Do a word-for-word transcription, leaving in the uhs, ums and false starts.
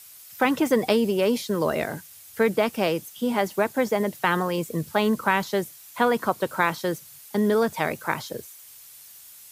Frank is an aviation lawyer. For decades, he has represented families in plane crashes, helicopter crashes, and military crashes.